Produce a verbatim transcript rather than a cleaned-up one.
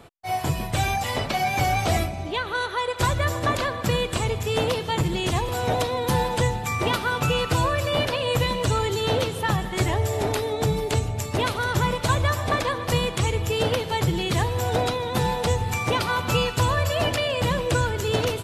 यहाँ हर कदम कदम पे धरती बदले रंग, यहाँ के बोले में रंगोली सात रंग। यहाँ हर कदम कदम पे धरती बदले रंग, यहाँ के बोले में रंगोली